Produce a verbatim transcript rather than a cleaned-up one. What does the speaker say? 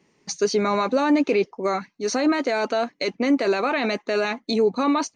Vastasime oma plaane kirikuga ja saime teada, et nendele varemetele ihub hammast